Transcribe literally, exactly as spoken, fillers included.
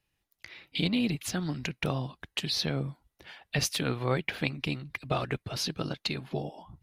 He needed someone to talk to so as to avoid thinking about the possibility of war.